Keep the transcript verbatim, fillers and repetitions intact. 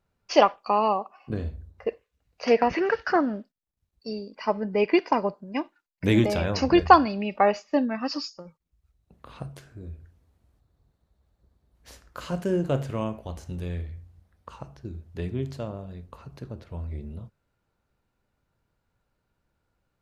사실 아까 네. 그 제가 생각한 이 답은 네 글자거든요. 네 근데 글자요? 두 네. 글자는 이미 말씀을 하셨어요. 카드. 카드가 들어갈 것 같은데, 카드. 네 글자의 카드가 들어간 게 있나?